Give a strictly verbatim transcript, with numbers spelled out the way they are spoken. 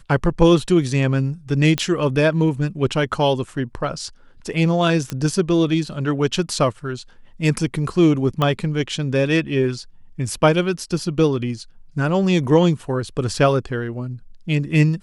I propose to examine the nature of that movement which I call the free press, to analyze the disabilities under which it suffers, and to conclude with my conviction that it is, in spite of its disabilities, not only a growing force but a salutary one, and in